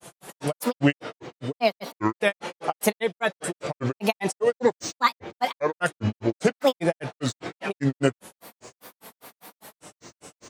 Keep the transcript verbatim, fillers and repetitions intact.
we that today against but typically that was